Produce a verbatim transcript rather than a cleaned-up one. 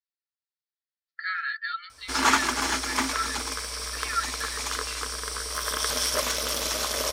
Cara, eu não tenho ideia.